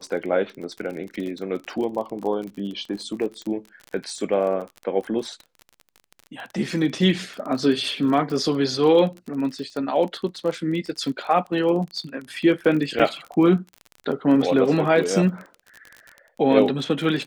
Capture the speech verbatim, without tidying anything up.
dergleichen, dass wir dann irgendwie so eine Tour machen wollen. Wie stehst du dazu? Hättest du da darauf Lust? Ja, definitiv. Also ich mag das sowieso, wenn man sich dann ein Auto zum Beispiel mietet, so ein Cabrio, so ein M vier fände ich Ja. richtig cool. Da kann man ein Boah, bisschen das wäre cool, ja. rumheizen. Und da Jo. müssen wir natürlich